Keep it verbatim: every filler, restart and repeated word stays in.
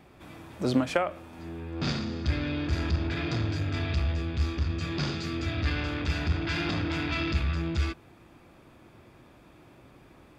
This is my shot.